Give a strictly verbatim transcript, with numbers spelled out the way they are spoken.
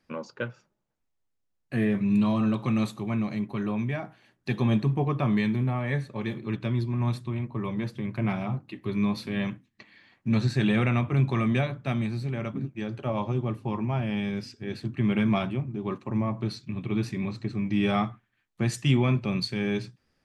¿Conozcas? Eh, no, no lo conozco. Bueno, en Colombia, te comento un poco también de una vez. Ahori- Ahorita mismo no estoy en Colombia, estoy en Canadá. Aquí pues no se, no se celebra, ¿no? Pero en Colombia también se celebra pues el Día del Trabajo de igual forma. Es, es el primero de mayo. De igual forma, pues nosotros decimos que es un día festivo, entonces.